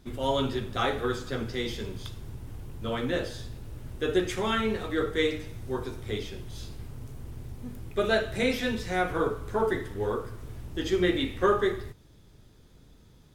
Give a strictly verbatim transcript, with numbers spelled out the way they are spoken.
You fall into diverse temptations, knowing this, that the trying of your faith worketh patience. But let patience have her perfect work, that you may be perfect